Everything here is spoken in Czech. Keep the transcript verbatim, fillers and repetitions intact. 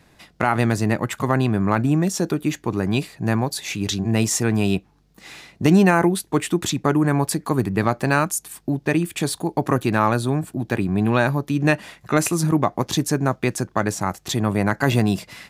Právě mezi neočkovanými mladými se totiž podle nich nemoc šíří nejsilněji. Denní nárůst počtu případů nemoci covid devatenáct v úterý v Česku oproti nálezům v úterý minulého týdne klesl zhruba o třicet na pět set padesát tři nově nakažených,